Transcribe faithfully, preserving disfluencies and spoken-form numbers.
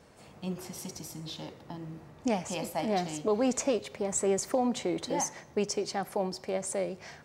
into citizenship and yes, P S H E. Yes, well we teach P S E as form tutors. Yeah. We teach our forms P S E.